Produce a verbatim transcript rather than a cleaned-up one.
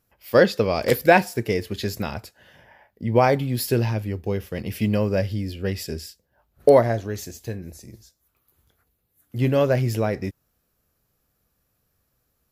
First of all, if that's the case, which is not, why do you still have your boyfriend if you know that he's racist or has racist tendencies? You know that he's like this.